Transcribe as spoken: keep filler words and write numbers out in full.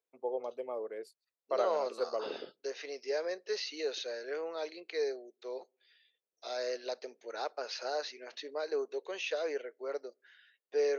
un poco más de madurez para no, ganarse no, el balón. Definitivamente sí, o sea, él es un alguien que debutó a la temporada pasada, si no estoy mal, debutó con Xavi, recuerdo, pero